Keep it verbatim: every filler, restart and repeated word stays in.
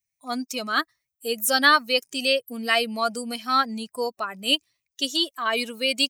अन्त्यमा, एकजना व्यक्तिले उनलाई मधुमेह निको पार्ने केही आयुर्वेदिक